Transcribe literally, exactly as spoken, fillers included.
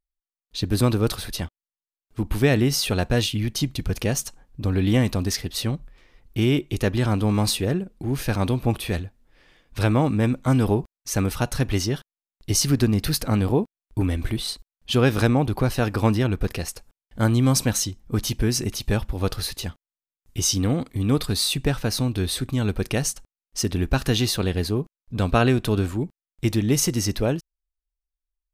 J'ai besoin de votre soutien. Vous pouvez aller sur la page Utip du podcast, dont le lien est en description, et établir un don mensuel ou faire un don ponctuel. Vraiment, même un euro, ça me fera très plaisir. Et si vous donnez tous un euro, ou même plus, j'aurai vraiment de quoi faire grandir le podcast. Un immense merci aux tipeuses et tipeurs pour votre soutien. Et sinon, une autre super façon de soutenir le podcast, c'est de le partager sur les réseaux, d'en parler autour de vous et de laisser des étoiles